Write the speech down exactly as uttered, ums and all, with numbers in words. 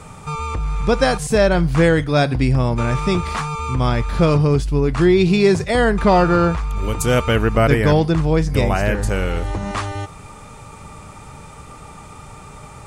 But that said, I'm very glad to be home, and I think my co-host will agree. He is Aaron Carter. What's up, everybody? The Golden I'm Voice Gangster. Glad to